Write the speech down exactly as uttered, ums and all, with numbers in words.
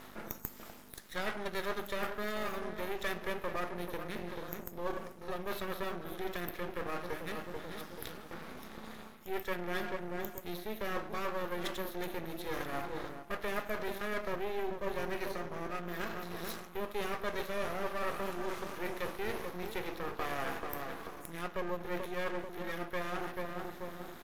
Chart में देखा तो चार्ट में हम डेली टाइम फ्रेम पर बात नहीं करेंगे, बहुत लंबे समय से हम दूसरी टाइम फ्रेम पर बात करेंगे। ये ट्रेंड लाइन इसी का बार बार रेजिस्टेंस लेके नीचे आ रहा है, बट यहाँ पर देखा है तभी ऊपर जाने की संभावना में है, क्योंकि यहाँ पर देखा है हर बार अपना लोड को ब्रेक करके नीचे की तरफ आया है। यहाँ पर लोड ब्रेक किया, फिर यहाँ पे आया